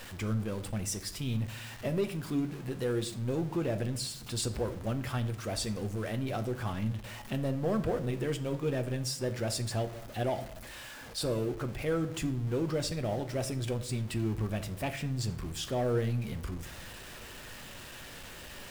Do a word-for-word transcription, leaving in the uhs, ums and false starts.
Durnville twenty sixteen, and they conclude that there is no good evidence to support one kind of dressing over any other kind, and then more importantly, there's no good evidence that dressings help at all. So compared to no dressing at all, dressings don't seem to prevent infections, improve scarring, improve